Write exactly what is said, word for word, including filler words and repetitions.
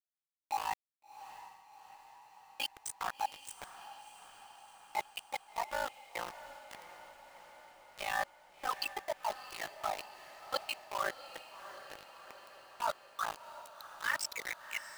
Last year,